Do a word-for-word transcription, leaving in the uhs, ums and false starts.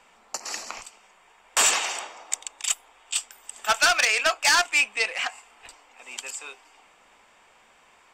खत्म रे, ये लोग क्या पीक दे रहे। अरे इधर से